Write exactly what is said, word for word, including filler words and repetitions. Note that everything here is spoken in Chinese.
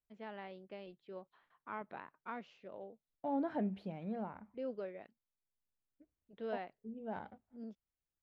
下来应该也就二百二十欧，哦，那很便宜啦，六个人。对，一晚。你